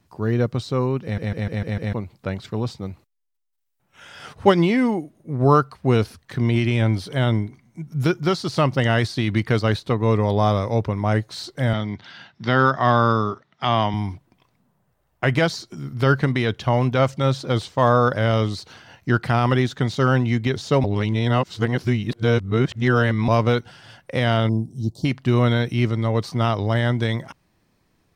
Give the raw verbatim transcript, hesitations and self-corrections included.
Great episode, and, and, and, and, and thanks for listening. When you work with comedians, and th- this is something I see because I still go to a lot of open mics, and there are, um, I guess there can be a tone deafness as far as your comedy is concerned. You get so lenient out, the boost, you love it, and you keep doing it even though it's not landing.